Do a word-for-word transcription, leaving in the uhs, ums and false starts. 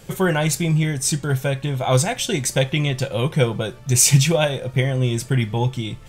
For an Ice Beam here, it's super effective. I was actually expecting it to Oko, but Decidueye apparently is pretty bulky.